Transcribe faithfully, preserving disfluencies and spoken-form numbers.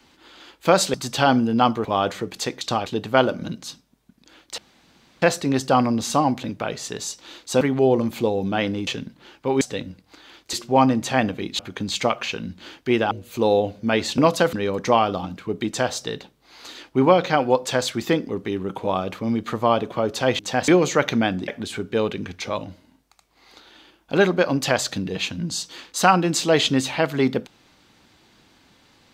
Firstly, determine the number required for a particular title of development. Testing is done on a sampling basis, so every wall and floor may need testing, but we're testing just one in ten of each type of construction, be that floor, masonry, not every or dry lined, would be tested. We work out what tests we think would be required when we provide a quotation test. We always recommend the checklist with building control. A little bit on test conditions. Sound insulation is heavily dependent